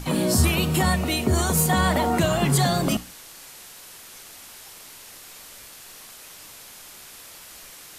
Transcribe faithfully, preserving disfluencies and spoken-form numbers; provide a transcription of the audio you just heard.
시간 비우 사랑 걸전이